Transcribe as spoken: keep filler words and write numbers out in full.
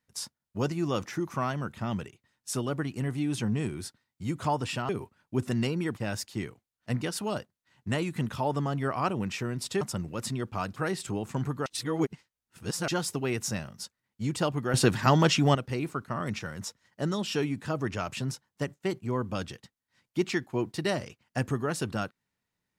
Whether you love true crime or comedy, celebrity interviews or news, you call the show with the Name Your Podcast queue. And guess what? Now you can call them on your auto insurance too. On what's in your pod price tool from Progressive. This is just the way it sounds. You tell Progressive how much you want to pay for car insurance, and they'll show you coverage options that fit your budget. Get your quote today at Progressive dot com.